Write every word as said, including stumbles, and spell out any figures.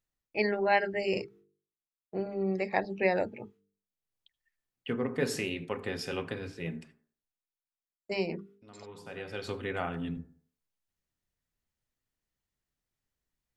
en lugar de mm, dejar sufrir al otro. Yo creo que sí, porque sé lo que se siente. Sí, No me gustaría hacer sufrir a alguien.